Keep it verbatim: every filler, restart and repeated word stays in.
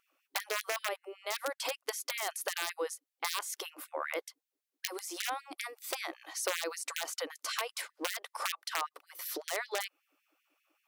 and although I'd never take the stance that I was asking for it, I was young and thin, so I was dressed in a tight red crop top with flare legs.